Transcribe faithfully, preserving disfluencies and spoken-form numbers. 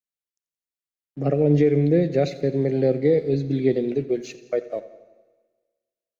Барган жеримде жаш фермерлерге өз билгенимди бөлүшүп кайтам.